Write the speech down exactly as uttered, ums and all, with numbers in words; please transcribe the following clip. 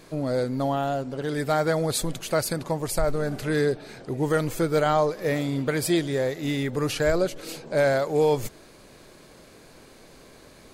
Não há, na realidade, é um assunto que está sendo conversado entre o Governo Federal em Brasília e Bruxelas. Houve